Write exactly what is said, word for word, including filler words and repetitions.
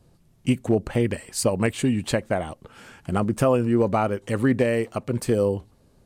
Equal Pay Day. So make sure you check that out. And I'll be telling you about it every day up until